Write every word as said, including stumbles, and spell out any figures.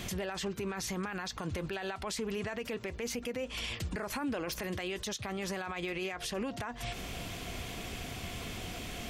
de las últimas semanas contemplan la posibilidad de que el P P se quede rozando los treinta y ocho escaños de la mayoría absoluta